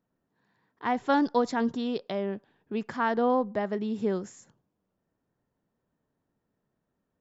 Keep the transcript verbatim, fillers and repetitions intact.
Ifan Old Chang Kee and Ricardo Beverly Hills